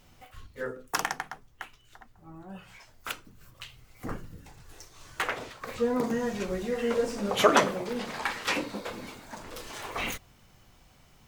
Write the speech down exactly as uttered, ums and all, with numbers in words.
Here. All right. General Manager, would you lead us in the Certainly.